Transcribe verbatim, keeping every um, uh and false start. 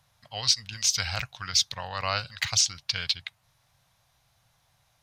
Außendienst der Herkules Brauerei in Kassel tätig.